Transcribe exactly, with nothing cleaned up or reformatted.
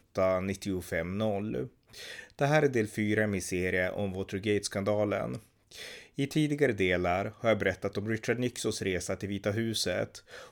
åtta nio fem noll. Det här är del fyra i min serie om Watergate-skandalen. I tidigare delar har jag berättat om Richard Nixons resa till Vita huset